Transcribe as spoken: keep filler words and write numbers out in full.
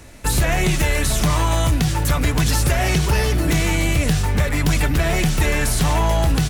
Say this wrong, tell me would you stay with me? Maybe we could make this home.